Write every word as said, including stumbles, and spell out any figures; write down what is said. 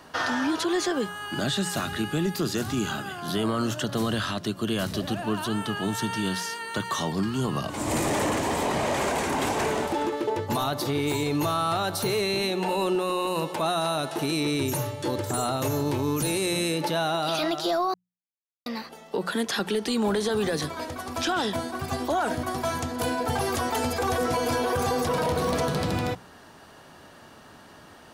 তুমিও চলে যাবে? না, সে চাকরি পেলে তো যেতেই হবে। যে মানুষটা তোমার হাতে করে এত দূর পর্যন্ত পৌঁছে দিয়েছে তার খবর নিও বাপ। মাঝে মাঝে মন পাখি কোথাও উড়ে যায়। এখানে কেউ না, ওখানে থাকলে তুই মরে যাবি রাজা। চল ওর।